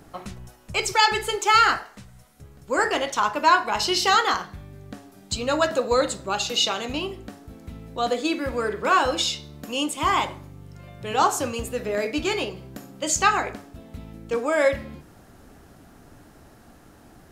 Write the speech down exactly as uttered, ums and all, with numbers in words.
It's Rabbits and Tap. We're going to talk about Rosh Hashanah. Do you know what the words Rosh Hashanah mean? Well, the Hebrew word Rosh means head, but it also means the very beginning, the start. The word